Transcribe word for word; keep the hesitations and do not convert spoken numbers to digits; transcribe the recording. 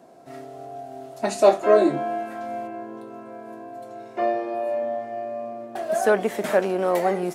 I start crying. It's so difficult, you know, when you